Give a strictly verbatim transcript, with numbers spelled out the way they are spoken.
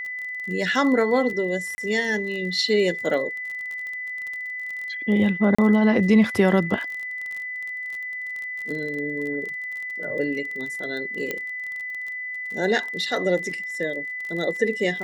هي حمرا برضه بس يعني مش هي الفراولة. هي الفراولة؟ لا اديني اختيارات بقى. مم، أقول لك مثلا إيه. آه لا مش هقدر أديك اختيارات، أنا قلت لك هي